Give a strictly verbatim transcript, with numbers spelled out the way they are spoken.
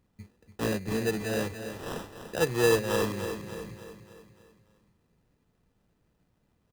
at the end of the day, that's really how you